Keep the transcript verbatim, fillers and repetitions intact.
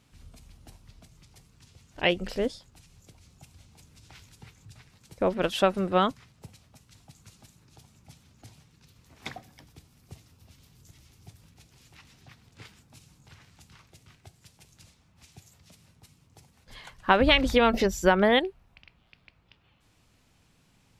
Eigentlich. Ich hoffe, das schaffen wir. Habe ich eigentlich jemanden fürs Sammeln?